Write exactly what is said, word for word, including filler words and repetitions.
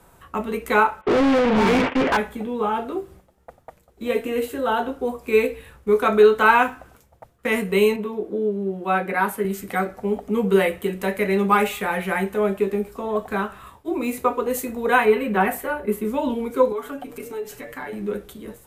aplicar esse aqui do lado e aqui deste lado, porque meu cabelo tá perdendo o, a graça de ficar com, no black, ele tá querendo baixar já, então aqui eu tenho que colocar o mist para poder segurar ele e dar essa, esse volume que eu gosto aqui, porque senão ele fica caído aqui, assim.